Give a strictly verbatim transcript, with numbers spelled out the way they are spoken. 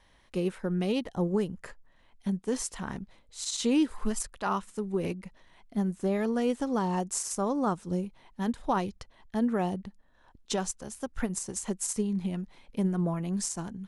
gave her maid a wink, and this time she whisked off the wig, and there lay the lad so lovely and white and red, just as the princess had seen him in the morning sun.